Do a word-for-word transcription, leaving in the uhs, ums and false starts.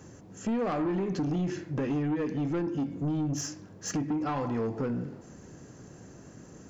Few are willing to leave the area even if it means sleeping out in the open.